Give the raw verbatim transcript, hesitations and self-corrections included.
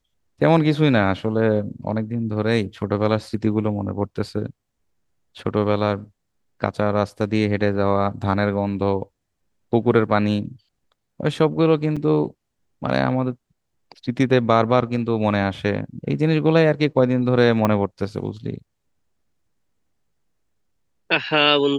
তেমন কিছুই না আসলে। অনেকদিন ধরেই ছোটবেলার স্মৃতিগুলো মনে পড়তেছে। ছোটবেলার কাঁচা রাস্তা দিয়ে হেঁটে যাওয়া, ধানের গন্ধ, পুকুরের পানি, ওই সবগুলো কিন্তু মানে আমাদের স্মৃতিতে বারবার কিন্তু মনে আসে। এই জিনিসগুলাই আর কি কয়দিন ধরে মনে পড়তেছে, বুঝলি। হ্যাঁ